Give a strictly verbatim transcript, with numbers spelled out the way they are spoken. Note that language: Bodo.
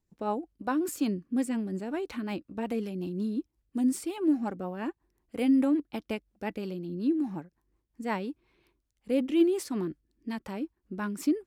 बाव बांसिन मोजां मोनजाबाय थानाय बादायलायनायनि मोनसे महरबावआ रेन्दम एटेक बादायलायनायनि महर, जाय रेदरिनि समान, नाथाय बांसिन